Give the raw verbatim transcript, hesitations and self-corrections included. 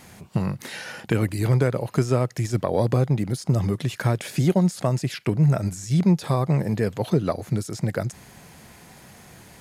Hm. Der Regierende hat auch gesagt, diese Bauarbeiten, die müssten nach Möglichkeit vierundzwanzig Stunden an sieben Tagen in der Woche laufen. Das ist eine ganz